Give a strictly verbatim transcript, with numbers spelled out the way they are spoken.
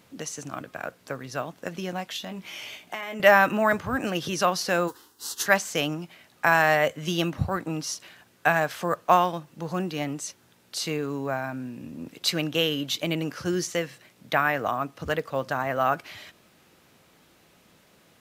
This is not about the result of the election. And uh, more importantly, he's also stressing uh, the importance uh, for all Burundians to, um, to engage in an inclusive dialogue, political dialogue,